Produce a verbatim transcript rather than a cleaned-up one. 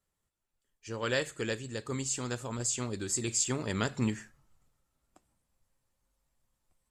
Je relève que l'avis de la commission d'information et de sélection est maintenu.